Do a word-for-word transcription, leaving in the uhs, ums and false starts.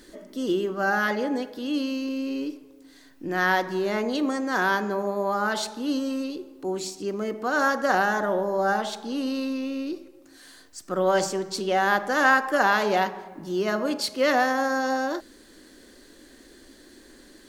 валенки, наденем на ножки, пустим мы по дорожке. Спросят, чья такая девочка.